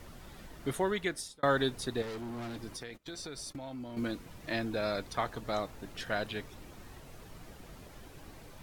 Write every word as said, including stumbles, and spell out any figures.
Before we get started today, we wanted to take just a small moment and uh, talk about the tragic